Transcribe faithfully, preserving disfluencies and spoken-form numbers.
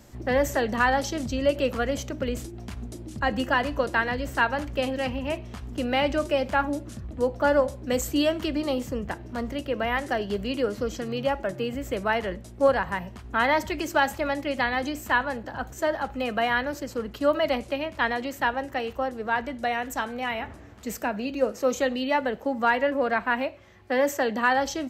दरअसल धाराशिव जिले के एक वरिष्ठ पुलिस अधिकारी को तानाजी सावंत कह रहे हैं कि मैं जो कहता हूं वो करो, मैं सीएम की भी नहीं सुनता। मंत्री के बयान का ये वीडियो सोशल मीडिया पर तेजी से वायरल हो रहा है। महाराष्ट्र के स्वास्थ्य मंत्री तानाजी सावंत अक्सर अपने बयानों से सुर्खियों में रहते हैं। तानाजी सावंत का एक और विवादित बयान सामने आया, जिसका वीडियो सोशल मीडिया पर खूब वायरल हो रहा है। दरअसल धाराशिव